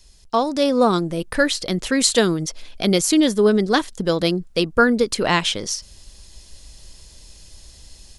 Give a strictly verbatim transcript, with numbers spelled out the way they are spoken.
All day long they cursed and threw stones, and as soon as the women left the building, they burned it to ashes.